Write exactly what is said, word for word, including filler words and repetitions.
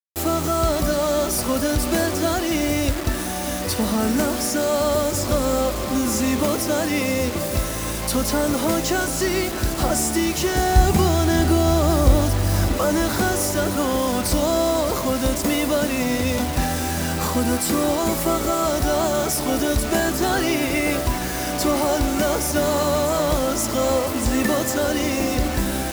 فقط از خودت بهتری، تو هر لحظه از قبل زیباتری، تو تنها کسی هستی که با نگات من خسته رو تو خودت میبری. خودت تو فقط از خودت بهتری، تو هر لحظه از قبل زیباتری.